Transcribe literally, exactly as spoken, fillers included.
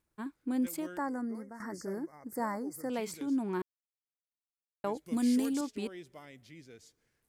मोनसे तालमनि बाहागो जाय सोलायस्लु नङा। मोननैल' बीट